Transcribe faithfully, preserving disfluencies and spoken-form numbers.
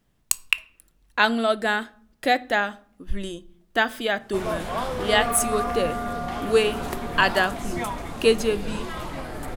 Aŋlɔgã, keta, ʋli, tafiatome, liatiwo te, woe, aɖaku, kedzevi.